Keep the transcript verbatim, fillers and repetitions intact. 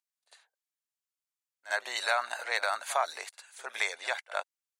När bilan redan fallit förblev hjärtat